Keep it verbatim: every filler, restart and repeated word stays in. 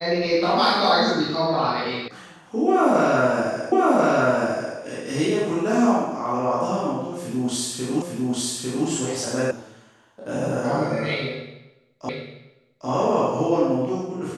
يعني طبعًا أنتم عايزه بيطبّل على إيه؟ هو هو هي كلّها على بعضها موضوع فلوس، فلو فلوس، فلوس وحسابات. آآ معاملة مالية. آه، هو الموضوع كلّه ف